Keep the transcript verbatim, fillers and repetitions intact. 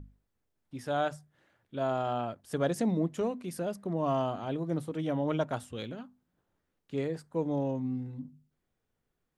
Quizás la, se parece mucho, quizás como a, a algo que nosotros llamamos la cazuela, que es como, mm,